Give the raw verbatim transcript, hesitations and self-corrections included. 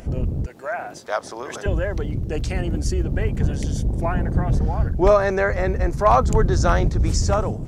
the, the grass. Absolutely. They're still there, but you, they can't even see the bait because it's just flying across the water. Well, and they're and, and frogs were designed to be subtle.